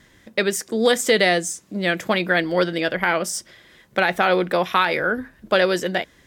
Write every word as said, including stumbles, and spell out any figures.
It was listed as, you know, twenty grand more than the other house, but I thought it would go higher. But it was in the